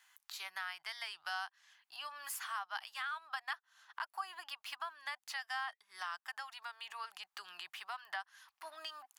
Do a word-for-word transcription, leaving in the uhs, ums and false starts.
ꯆꯦꯟꯅꯥꯏꯗ ꯂꯩꯕ ꯌꯨꯝ ꯁꯥꯕ ꯑꯌꯥꯝꯕꯅ ꯑꯀꯣꯏꯕꯒꯤ ꯐꯤꯕꯝ ꯅꯠꯇ꯭ꯔꯒ ꯂꯥꯛꯀꯗꯧꯔꯤꯕ ꯃꯤꯔꯣꯜꯒꯤ ꯇꯨꯡꯒꯤ ꯐꯤꯕꯝꯗ ꯄꯨꯛꯅꯤꯡ